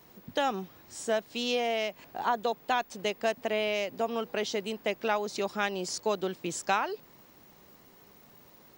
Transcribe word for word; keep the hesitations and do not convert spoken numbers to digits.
Așteptăm să fie adoptat de către domnul președinte Klaus Iohannis codul fiscal.